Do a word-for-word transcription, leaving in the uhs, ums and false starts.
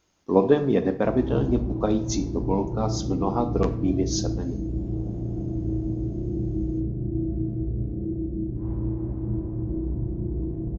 Plodem je nepravidelně pukající tobolka s mnoha drobnými semeny.